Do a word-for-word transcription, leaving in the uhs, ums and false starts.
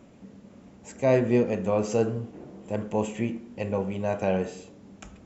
SkyVille at Dawson Temple Street and Novena Terrace